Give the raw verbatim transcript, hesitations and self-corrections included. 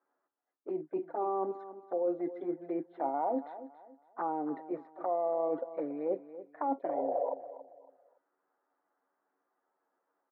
It becomes positively charged and is called a cation.